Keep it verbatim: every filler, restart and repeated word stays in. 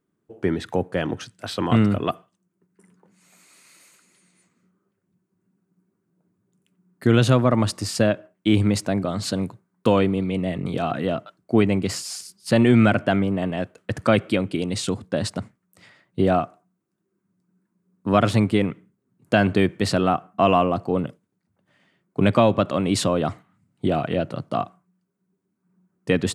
oppimiskokemukset tässä matkalla? Mm. Kyllä se on varmasti se ihmisten kanssa niin kuin toimiminen ja, ja kuitenkin sen ymmärtäminen, että, että kaikki on kiinni suhteesta. Ja varsinkin tämän tyyppisellä alalla, kun, kun ne kaupat on isoja ja, ja tota, tietysti